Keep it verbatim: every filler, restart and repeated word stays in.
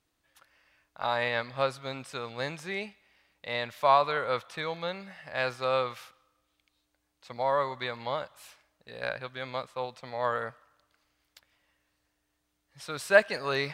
I am husband to Lindsay and father of Tillman. As of tomorrow will be a month. Yeah, he'll be a month old tomorrow. So secondly,